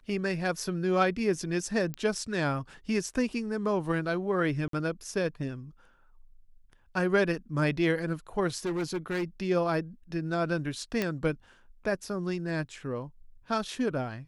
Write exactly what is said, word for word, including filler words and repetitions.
He may have some new ideas in his head just now. He is thinking them over, and I worry him and upset him. I read it, my dear, and of course there was a great deal I did not understand, but that's only natural. How should I?